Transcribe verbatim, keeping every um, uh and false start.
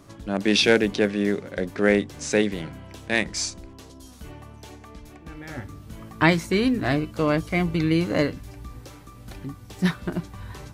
and I'll be sure to give you a great saving. Thanks. I see. I go. I can't believe that.